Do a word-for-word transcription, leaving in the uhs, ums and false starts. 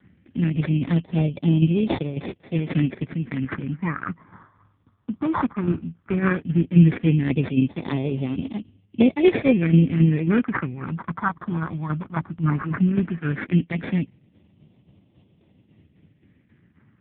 magazine outside and racist citizens to frequency. Yeah. Basically, they're the industry magazines that I examine. They also run in the Locus Award, a top-tier award that recognizes new, diverse, and excellent